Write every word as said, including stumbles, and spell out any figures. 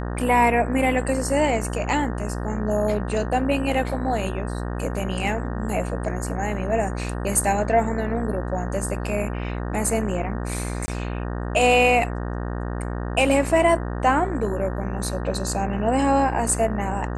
Claro, mira, lo que sucede es que antes, cuando yo también era como ellos, que tenía un jefe por encima de mí, ¿verdad? Y estaba trabajando en un grupo antes de que me ascendieran, eh, el jefe era tan duro con nosotros, o sea, no nos dejaba hacer nada